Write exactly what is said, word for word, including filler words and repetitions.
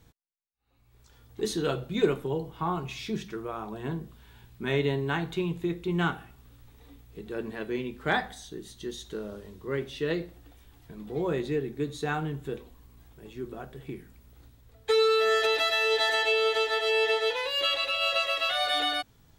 This is a beautiful Hans Schuster violin made in nineteen fifty-nine. It doesn't have any cracks. It's just uh, in great shape. And boy, is it a good sounding fiddle, as you're about to hear.